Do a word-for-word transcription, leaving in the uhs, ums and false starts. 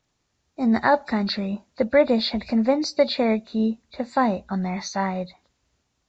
In the upcountry, the British had convinced the Cherokee to fight on their side.